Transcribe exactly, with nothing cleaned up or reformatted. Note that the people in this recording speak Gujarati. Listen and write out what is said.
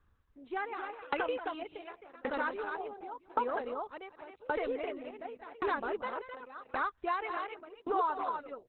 જ્યારે આઈટી સમયે તેના કર્મચારીઓનો ઉપયોગ કર્યો અને પછી તેમણે નિર્દયતાથી ત્યારે મારે બનીનો આવ્યો